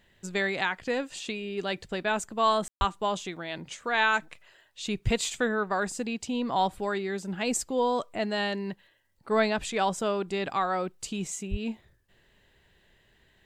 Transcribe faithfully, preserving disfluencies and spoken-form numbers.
was very active. She liked to play basketball, softball. She ran track. She pitched for her varsity team all four years in high school. And then growing up, she also did R O T C.